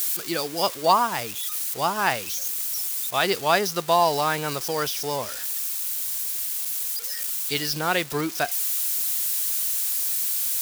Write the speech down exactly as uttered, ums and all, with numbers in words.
You know, what? Why? Why? Why, did, why is the ball lying on the forest floor? It is not a brute fa-